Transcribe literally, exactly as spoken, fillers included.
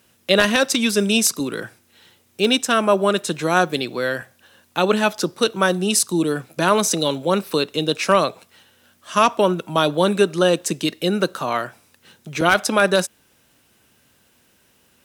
And I had to use a knee scooter. Anytime I wanted to drive anywhere, I would have to put my knee scooter balancing on one foot in the trunk, hop on my one good leg to get in the car, drive to my destination.